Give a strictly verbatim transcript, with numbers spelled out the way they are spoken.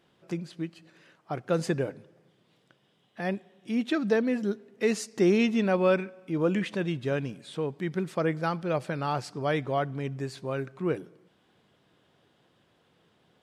things which are considered. And each of them is a stage in our evolutionary journey. So people, for example, often ask why God made this world cruel.